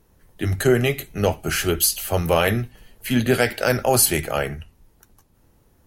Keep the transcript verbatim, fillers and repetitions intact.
Dem König, noch beschwipst vom Wein, fiel direkt ein Ausweg ein.